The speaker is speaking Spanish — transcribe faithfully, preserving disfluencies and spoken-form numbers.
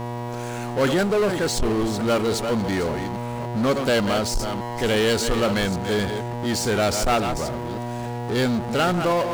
Oyéndolo Jesús le respondió: no temas, cree solamente y serás salva. Entrando